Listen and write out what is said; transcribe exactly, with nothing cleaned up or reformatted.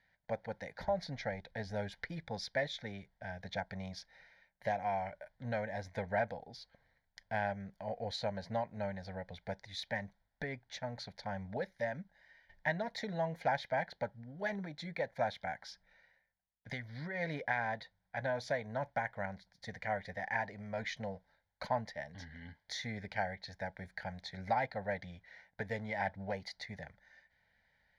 But what they concentrate is those people, especially uh, the Japanese, that are known as the rebels, um, or, or some is not known as the rebels, but you spend big chunks of time with them, and not too long flashbacks, but when we do get flashbacks, they really add, and I would say not background to the character, they add emotional content mm-hmm. to the characters that we've come to like already, but then you add weight to them.